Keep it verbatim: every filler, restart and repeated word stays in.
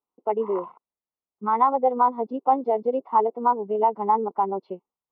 પડી ગયો. માણાવદરમાં હજી પણ જર્જરિત હાલતમાં ઊભેલા ઘણા મકાનો છે.